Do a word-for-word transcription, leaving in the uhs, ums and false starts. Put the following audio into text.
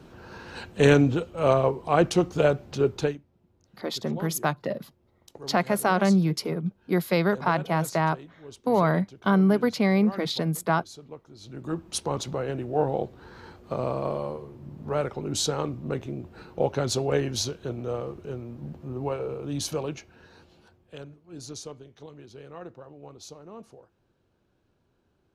And uh, I took that uh, tape. Christian Perspective. Check us out on YouTube, your favorite podcast app, or on libertarian christians dot com. Look, this is a new group sponsored by Andy Warhol, uh, radical new sound, making all kinds of waves in uh, in the East Village. And is this something Columbia's A and R department want to sign on for?